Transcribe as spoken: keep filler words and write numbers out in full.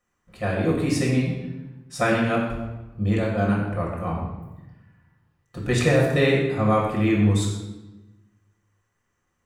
karaoke singing, signing up میرا گانا dot com. تو پچھلے ہفتے ہم آپ کے لیے موسیقی